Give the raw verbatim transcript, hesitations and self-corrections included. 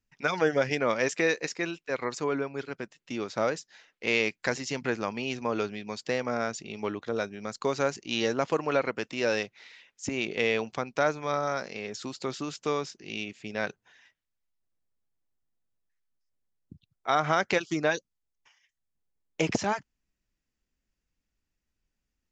No, me imagino. Es que, es que el terror se vuelve muy repetitivo, ¿sabes? Eh, casi siempre es lo mismo, los mismos temas, involucra las mismas cosas y es la fórmula repetida de, sí, eh, un fantasma, eh, sustos, sustos y final. Ajá, que al final, exacto.